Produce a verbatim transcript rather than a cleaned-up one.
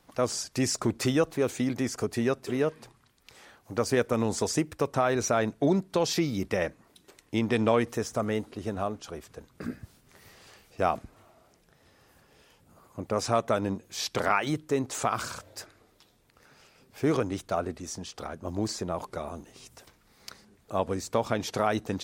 das diskutiert wird, viel diskutiert wird. Und das wird dann unser siebter Teil sein, Unterschiede in den neutestamentlichen Handschriften. Ja, und das hat einen Streit entfacht. Führen nicht alle diesen Streit, man muss ihn auch gar nicht. Aber ist doch ein Streit